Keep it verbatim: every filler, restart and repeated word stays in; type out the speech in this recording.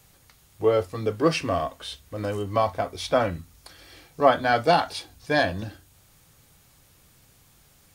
were from the brush marks when they would mark out the stone. Right, now that then